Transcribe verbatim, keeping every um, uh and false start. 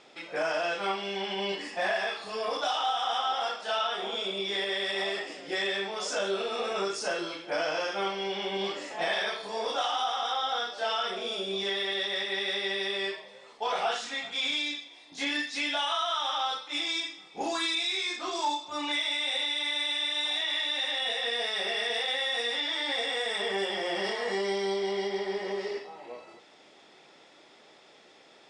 करम है खुदा चाहिए, ये मुसलसल करम है खुदा चाहिए। और हश्र की चिलचिलाती हुई धूप में